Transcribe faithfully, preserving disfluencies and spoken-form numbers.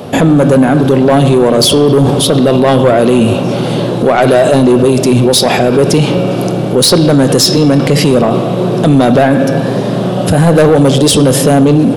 محمدا عبد الله ورسوله صلى الله عليه وعلى آل بيته وصحابته وسلم تسليما كثيرا. أما بعد، فهذا هو مجلسنا الثامن